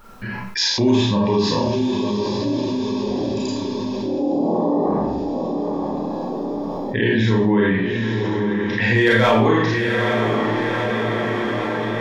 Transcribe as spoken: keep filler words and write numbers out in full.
Exposto na posição. Ele jogou aí Rei agá oito,